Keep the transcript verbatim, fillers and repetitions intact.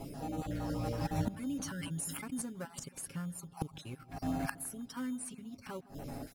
Many times friends and relatives can support you, but sometimes you need help.